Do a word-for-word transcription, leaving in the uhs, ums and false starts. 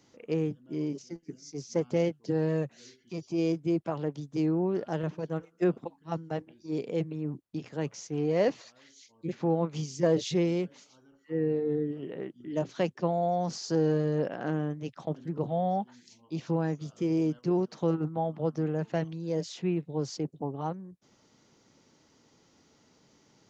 Et, et c'est cette aide euh, qui a été aidée par la vidéo, à la fois dans les deux programmes MAMI et M Y C F. Il faut envisager euh, la fréquence, euh, un écran plus grand. Il faut inviter d'autres membres de la famille à suivre ces programmes.